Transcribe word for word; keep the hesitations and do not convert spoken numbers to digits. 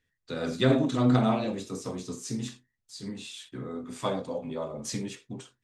Da, ja, gut, Gran Canaria habe ich das, habe ich das ziemlich, ziemlich äh, gefeiert, auch ein Jahr lang. Ziemlich gut.